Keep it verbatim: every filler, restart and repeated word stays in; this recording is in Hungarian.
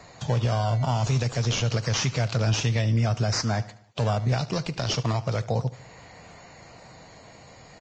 hogy a, a védekezés esetleges sikertelenségei miatt lesznek további átalakítások, nem akar korrupt.